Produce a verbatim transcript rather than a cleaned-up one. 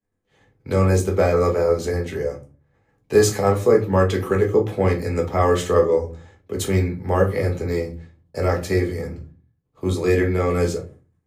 known as the Battle of Alexandria. This conflict marked a critical point in the power struggle between Mark Antony and Octavian, who was later known as